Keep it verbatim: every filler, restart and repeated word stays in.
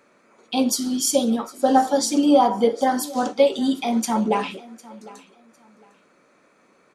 En su diseño fue la facilidad de transporte y ensamblaje.